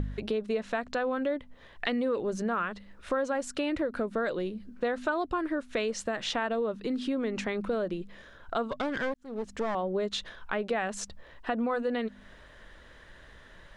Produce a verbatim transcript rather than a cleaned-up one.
It gave the effect, I wondered, and knew it was not, for as I scanned her covertly, there fell upon her face that shadow of inhuman tranquility, of unearthly withdrawal which, I guessed, had more than any